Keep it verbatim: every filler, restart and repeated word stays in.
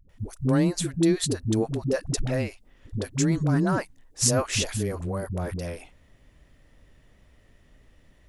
With brains reduced to doable debt to pay, to dream by night, sell Sheffield ware by day.